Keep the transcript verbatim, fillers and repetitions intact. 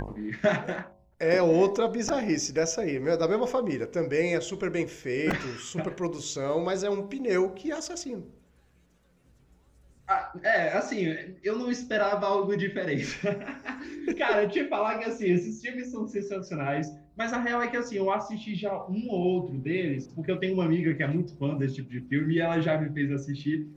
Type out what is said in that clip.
É outra bizarrice dessa aí, da mesma família. Também é super bem feito, super produção, mas é um pneu que é assassino. Ah, é, assim, eu não esperava algo diferente. Cara, eu tinha que falar que, assim, esses filmes são sensacionais, mas a real é que, assim, eu assisti já um ou outro deles, porque eu tenho uma amiga que é muito fã desse tipo de filme e ela já me fez assistir,